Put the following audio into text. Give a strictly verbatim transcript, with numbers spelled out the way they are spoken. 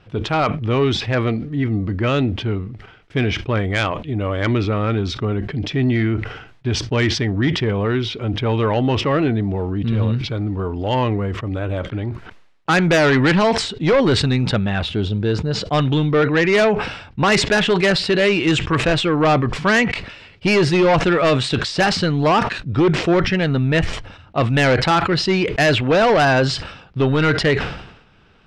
At the top, those haven't even begun to finish playing out. You know, Amazon is going to continue displacing retailers until there almost aren't any more retailers, mm-hmm. and we're a long way from that happening. I'm Barry Ritholtz. You're listening to Masters in Business on Bloomberg Radio. My special guest today is Professor Robert Frank. He is the author of Success and Luck, Good Fortune and the Myth of Meritocracy, as well as The Winner Takes